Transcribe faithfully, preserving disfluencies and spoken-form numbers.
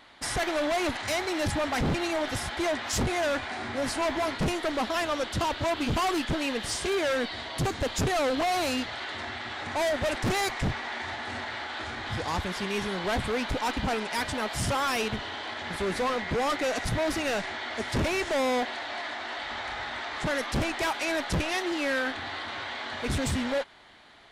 Second away of ending this one by hitting her with a steel chair. And this rope one came from behind on the top rope. Holly couldn't even see her. Took the chair away. Oh, what a kick! The offense he needs, and the referee to occupy the action outside. So Zona Blanca exposing a, a table. Trying to take out Anna Tan here. Make sure she's more.